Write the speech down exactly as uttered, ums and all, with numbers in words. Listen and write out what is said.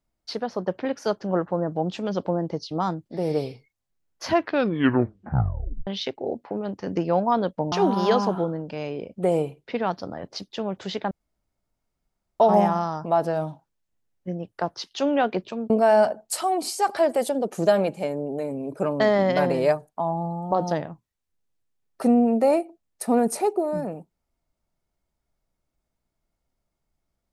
집에서 넷플릭스 같은 걸 보면 멈추면서 보면 되지만 네네. 책은 이렇게 쉬고 보면 되는데 영화는 뭔가 쭉 아, 이어서 보는 게 네. 필요하잖아요. 집중을 두 시간 어, 봐야 맞아요. 되니까 집중력이 좀 뭔가 처음 시작할 때 좀 더 부담이 되는 그런 예, 예, 말이에요. 어, 맞아요. 근데 저는 음. 책은